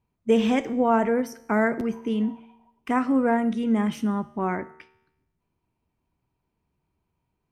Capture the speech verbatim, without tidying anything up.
The headwaters are within Kahurangi National Park.